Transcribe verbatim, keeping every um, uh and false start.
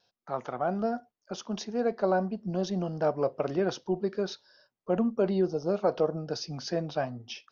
D'altra banda, es considera que l'àmbit no és inundable per lleres públiques per un període de retorn de cinc-cents anys.